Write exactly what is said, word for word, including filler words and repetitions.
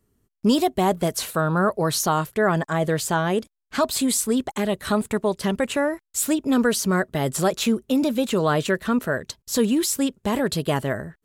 Need a bed that's firmer or softer on either side? Helps you sleep at a comfortable temperature? Sleep Number smart beds let you individualize your comfort, so you sleep better together.